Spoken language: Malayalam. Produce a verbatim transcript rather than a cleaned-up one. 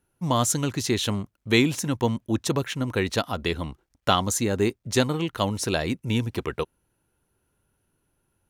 മാസങ്ങൾക്ക് ശേഷം വെയിൽസിനൊപ്പം ഉച്ചഭക്ഷണം കഴിച്ച അദ്ദേഹം താമസിയാതെ ജനറൽ കൗൺസലായി നിയമിക്കപ്പെട്ടു.